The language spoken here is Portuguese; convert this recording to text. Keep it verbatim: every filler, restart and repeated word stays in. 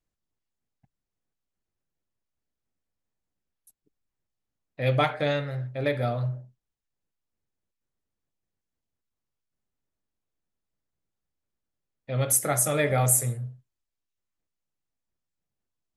É bacana, é legal. É uma distração legal, sim.